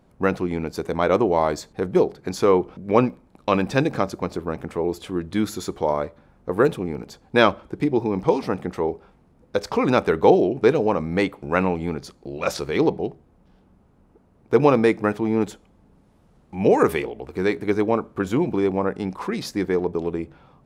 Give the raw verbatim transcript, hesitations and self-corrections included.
rental units that they might otherwise have built. And so one unintended consequence of rent control is to reduce the supply of rental units. Now, the people who impose rent control, that's clearly not their goal. They don't want to make rental units less available. They want to make rental units more available because they, because they want to, presumably they want to increase the availability